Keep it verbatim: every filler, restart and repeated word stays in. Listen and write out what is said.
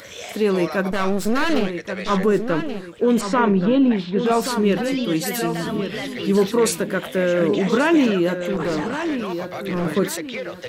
Стрелы, когда узнали об этом, он сам еле избежал смерти. То есть его просто как-то убрали оттуда, хоть